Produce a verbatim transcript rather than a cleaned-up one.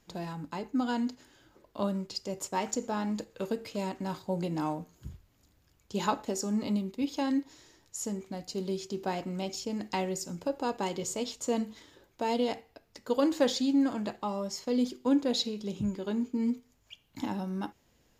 Abenteuer am Alpenrand und der zweite Band Rückkehr nach Rogenau. Die Hauptpersonen in den Büchern sind natürlich die beiden Mädchen Iris und Pippa, beide sechzehn, beide grundverschieden und aus völlig unterschiedlichen Gründen. Ähm,